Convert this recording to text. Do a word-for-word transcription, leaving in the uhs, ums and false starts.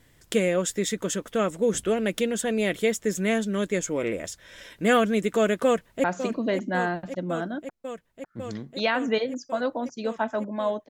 Και έως τις είκοσι οκτώ Αυγούστου anακοίνωσαν οι αρχές της Νέας Νότιας Ουαλίας. Neo αρνητικό ρεκόρ. Cinco vezes na semana. E às vezes, quando eu consigo, eu faço alguma outra